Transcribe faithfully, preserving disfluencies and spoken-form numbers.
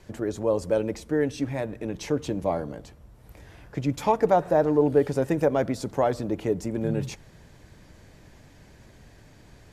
as well as about an experience you had in a church environment. Could you talk about that a little bit? Because I think that might be surprising to kids, even in a church.